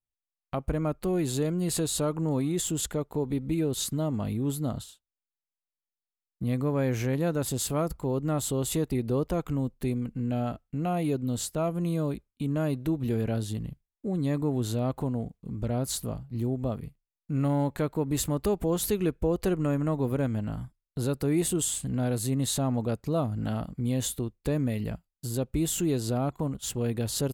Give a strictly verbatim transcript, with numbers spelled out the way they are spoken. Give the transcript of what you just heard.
a prema toj zemlji se sagnuo Isus kako bi bio s nama i uz nas. Njegova je želja da se svatko od nas osjeti dotaknutim na najjednostavnijoj i najdubljoj razini, u njegovu zakonu bratstva, ljubavi. No, kako bismo to postigli, potrebno je mnogo vremena. Zato Isus na razini samoga tla, na mjestu temelja, zapisuje zakon svojega srca.